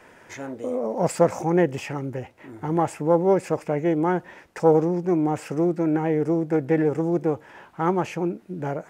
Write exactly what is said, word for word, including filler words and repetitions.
آثارخانه دوشنبه. هم اسباب ساختگی من تارود و مسرود و نیرود و دلرود و همشون در